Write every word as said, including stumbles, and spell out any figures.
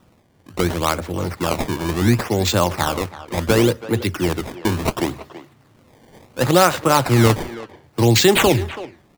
Deze waardevolle informatie willen we niet voor onszelf houden, maar delen met de creative industrie. En vandaag praten we met Ron Simpson.